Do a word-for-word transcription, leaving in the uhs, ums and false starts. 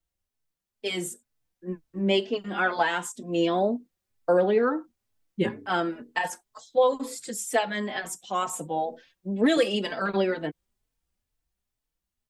is making our last meal earlier. Yeah. Um, as close to seven as possible, really even earlier than